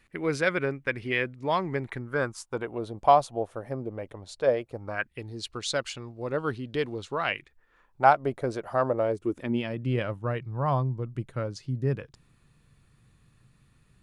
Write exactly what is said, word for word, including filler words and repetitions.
It was evident that he had long been convinced that it was impossible for him to make a mistake, and that, in his perception, whatever he did was right, not because it harmonized with any idea of right and wrong, but because he did it.